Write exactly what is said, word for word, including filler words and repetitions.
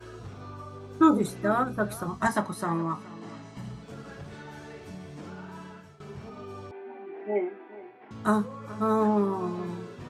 どうでした？さきさん、あさこさんは。ね、あ、あ